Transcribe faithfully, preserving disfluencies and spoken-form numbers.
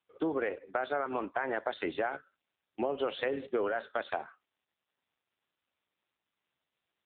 D'octubre vas a la muntanya a passejar, molts ocells veuràs passar.